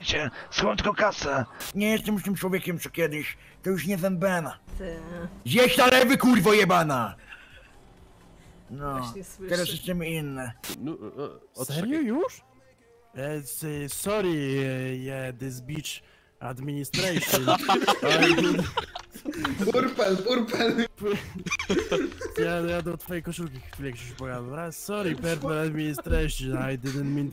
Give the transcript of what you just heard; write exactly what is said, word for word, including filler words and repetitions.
Skąd tylko kasę? Nie jestem już tym człowiekiem co kiedyś, to już nie zębena. Ty. Zjeść na lewy, kurwo jebana! No, teraz jestem inny. No, uh, serio już? Uh, sorry, uh, yeah, this beach administration. Purpel, purpel. Ja, ja do twojej koszulki chwilę się pogadam. Sorry, purple administration, I didn't mean